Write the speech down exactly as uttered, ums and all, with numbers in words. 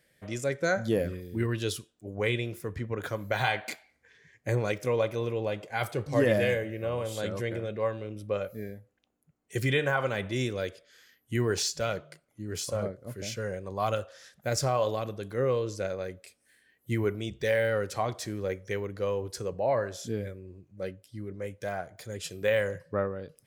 These like that. Yeah. yeah. We were just waiting for people to come back and like throw like a little like after party yeah. there, you know, and like so, drink okay. in the dorm rooms. But yeah. if you didn't have an I D, like you were stuck. You were stuck oh, okay. for sure. And a lot of, that's how a lot of the girls that like you would meet there or talk to, like they would go to the bars yeah. and like you would make that connection there. Right, right.